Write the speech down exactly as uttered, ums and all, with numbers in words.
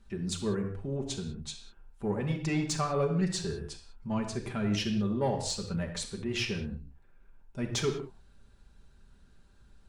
were important, for any detail omitted might occasion the loss of an expedition. They took